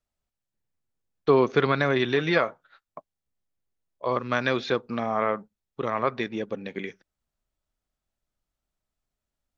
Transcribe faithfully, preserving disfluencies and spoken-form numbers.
तो फिर मैंने वही ले लिया, और मैंने उसे अपना पूरा नाला दे दिया बनने के लिए।